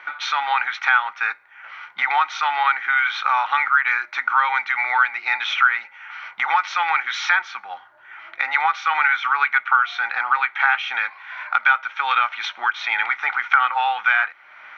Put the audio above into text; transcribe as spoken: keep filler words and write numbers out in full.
someone who's talented. You want someone who's uh, hungry to, to grow and do more in the industry. You want someone who's sensible. And you want someone who's a really good person and really passionate about the Philadelphia sports scene. And we think we found all of that